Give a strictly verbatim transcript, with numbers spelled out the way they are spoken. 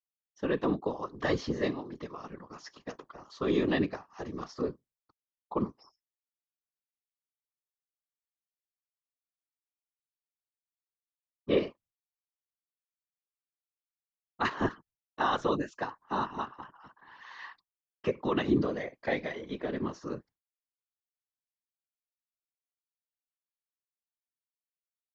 それともこう大自然を見て回るのが好きかとか、そういう何かあります？この、ええ。あはああ、そうですか。はあはあはあ。結構な頻度で海外行かれます？